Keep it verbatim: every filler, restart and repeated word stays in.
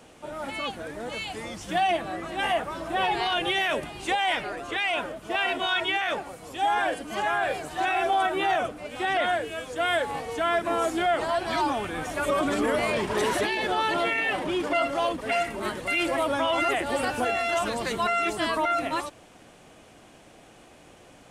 Shame! Shame! Shame on you! Shame! Shame! Shame on you! Shame! Shame! Shame on you! Shame! Shame! Shame on you! You know this. Shame on you! Peaceful protest! Peaceful protest! Peaceful protest!